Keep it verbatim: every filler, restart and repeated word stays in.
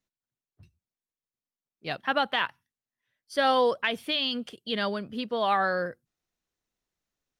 Yep. How about that? So I think, you know, when people are